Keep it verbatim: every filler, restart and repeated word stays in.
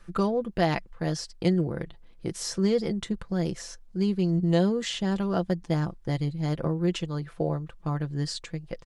gold back pressed inward, it slid into place, leaving no shadow of a doubt that it had originally formed part of this trinket.